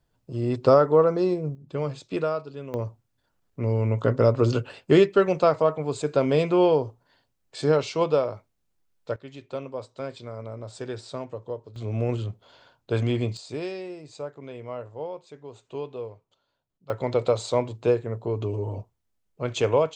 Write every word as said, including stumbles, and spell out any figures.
E tá agora meio. Deu uma respirada ali no, no, no Campeonato Brasileiro. Eu ia te perguntar, falar com você também do. O que você achou da. Tá acreditando bastante na, na, na seleção para a Copa do Mundo dois mil e vinte e seis? Será que o Neymar volta? Você gostou do, da contratação do técnico do Ancelotti